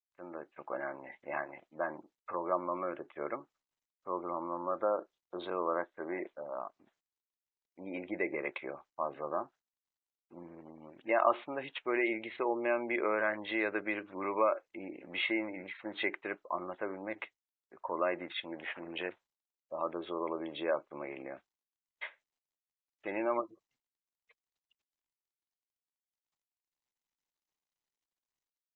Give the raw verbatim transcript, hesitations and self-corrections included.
da çok önemli. Yani ben programlama öğretiyorum. Programlamada özel olarak tabii iyi ilgi de gerekiyor fazladan. Ya aslında hiç böyle ilgisi olmayan bir öğrenci ya da bir gruba bir şeyin ilgisini çektirip anlatabilmek kolay değil. Şimdi düşününce daha da zor olabileceği aklıma geliyor. Senin ama